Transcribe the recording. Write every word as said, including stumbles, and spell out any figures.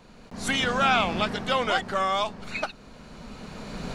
See you around like a donut, what? Carl.